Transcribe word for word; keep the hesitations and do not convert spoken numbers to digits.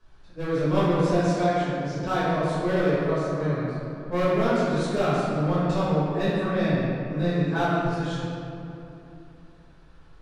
There was a mumble of satisfaction as the tie fell squarely across the railings, or a grunt of disgust when one tumbled end for end and landed out of position.